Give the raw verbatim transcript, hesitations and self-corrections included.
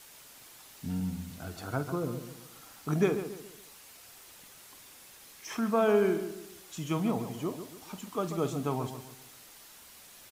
음, 아, 잘할 거예요. 근데 출발 지점이 어디죠? 파주까지 가신다고 하셨죠?